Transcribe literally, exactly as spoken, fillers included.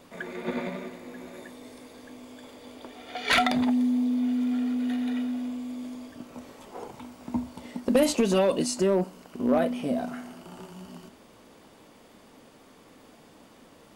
The best result is still right here.